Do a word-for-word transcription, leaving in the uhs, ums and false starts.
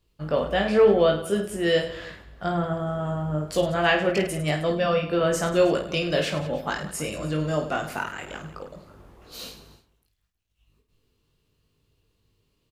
够，但是我自己，嗯，总的来说这几年都没有一个相对稳定的生活环境，我就没有办法养狗。